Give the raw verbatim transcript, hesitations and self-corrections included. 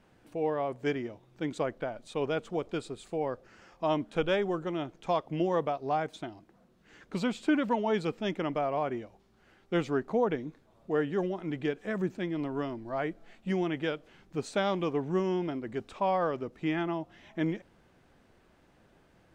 for uh, video, things like that. So that's what this is for. Um, today we're going to talk more about live sound, because there's two different ways of thinking about audio. There's recording, where you're wanting to get everything in the room, right? You want to get the sound of the room and the guitar or the piano, and